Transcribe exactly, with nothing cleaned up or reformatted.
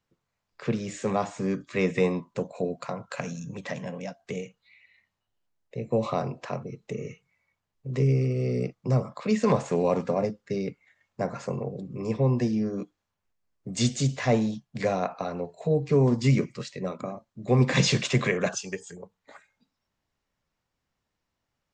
クリスマスプレゼント交換会みたいなのやって、で、ご飯食べて、で、なんかクリスマス終わるとあれって、なんかその日本でいう自治体があの公共事業としてなんかゴミ回収来てくれるらしいんですよ。